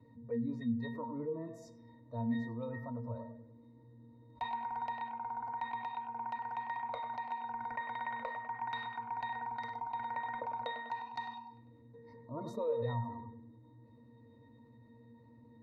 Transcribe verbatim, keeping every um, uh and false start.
but using different rudiments, that makes it really fun to play. Now let me slow that down for you.